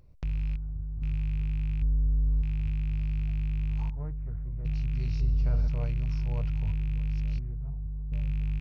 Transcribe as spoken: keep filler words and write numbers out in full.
Хочешь, я тебе сейчас свою фотку скину?